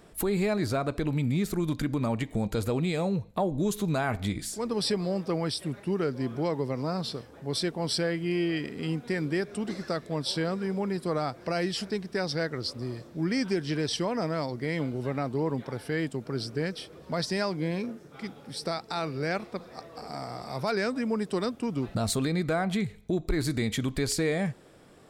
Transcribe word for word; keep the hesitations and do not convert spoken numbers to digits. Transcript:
foi realizada pelo ministro do Tribunal de Contas da União, Augusto Nardes. Quando você monta uma estrutura de boa governança, você consegue entender tudo que está acontecendo e monitorar. Para isso tem que ter as regras. De... O líder direciona, né, alguém, um governador, um prefeito, um presidente, mas tem alguém que está alerta, avaliando e monitorando tudo. Na solenidade, o presidente do T C E